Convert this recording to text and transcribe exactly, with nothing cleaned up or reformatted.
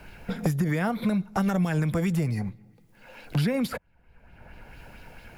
с девиантным анормальным поведением. Джеймс